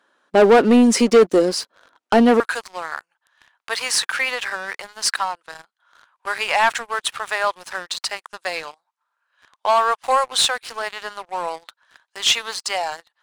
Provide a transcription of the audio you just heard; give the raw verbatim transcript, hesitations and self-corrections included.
By what means he did this, I never could learn, but he secreted her in this convent, where he afterwards prevailed with her to take the veil. While a report was circulated in the world that she was dead,